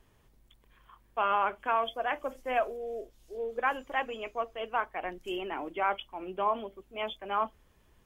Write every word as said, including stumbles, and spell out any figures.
Pa, kao što rekao ste, u, u gradu Trebinje postoje dva karantena. U đačkom domu su smještene